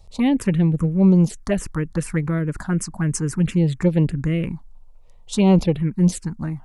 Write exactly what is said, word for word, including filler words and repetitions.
She answered him with a woman's desperate disregard of consequences when she is driven to bay. She answered him instantly.